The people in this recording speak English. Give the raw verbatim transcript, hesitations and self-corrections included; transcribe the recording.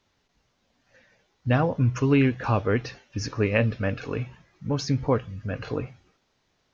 Now I'm fully recovered, physically and mentally, most important mentally.